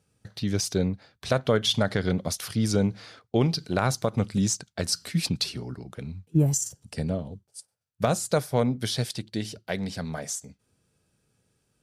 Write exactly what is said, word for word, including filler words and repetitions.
Aktivistin, Plattdeutsch-Schnackerin, Ostfriesin und last but not least als Küchentheologin. Yes. Genau. Was davon beschäftigt dich eigentlich am meisten?